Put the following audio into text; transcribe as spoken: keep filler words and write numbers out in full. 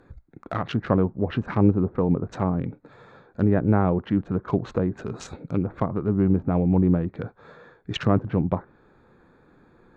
actually trying to wash his hands of the film at the time. And yet now, due to the cult status and the fact that The Room is now a moneymaker, he's trying to jump back